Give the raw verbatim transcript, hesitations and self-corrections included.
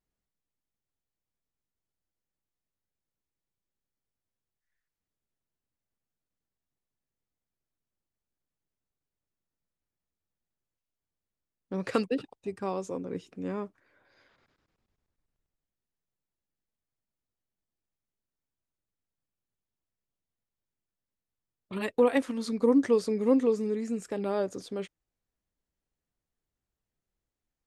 Man kann sicher viel Chaos anrichten, ja. Oder, oder einfach nur so einen grundlosen, grundlosen Riesenskandal. Also zum Beispiel,